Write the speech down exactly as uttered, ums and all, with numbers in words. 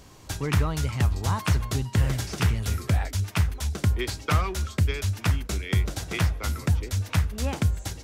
We're going to have lots of good times together. ¿Está usted libre esta noche? Yes.